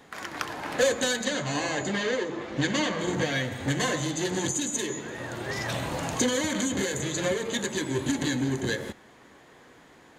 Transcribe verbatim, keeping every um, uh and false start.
哎，大家好，今天我你妈明白，你妈以前我谢谢。今天我路边是今天我给的给我路边路对。